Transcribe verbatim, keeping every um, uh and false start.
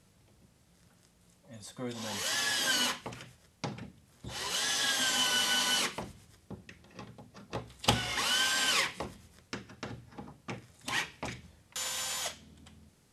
and screw them in.